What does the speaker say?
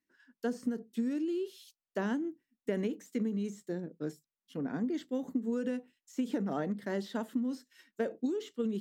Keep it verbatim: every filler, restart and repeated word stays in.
dass natürlich dann der nächste Minister, was schon angesprochen wurde, sich einen neuen Kreis schaffen muss, weil ursprünglich